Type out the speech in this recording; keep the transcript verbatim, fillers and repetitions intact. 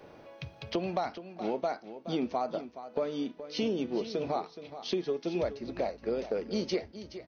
中办、国办印发的关于进一步深化税收征管体制改革的意见。